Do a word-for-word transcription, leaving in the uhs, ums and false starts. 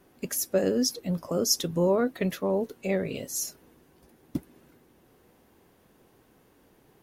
Exposed and close to boar controlled areas.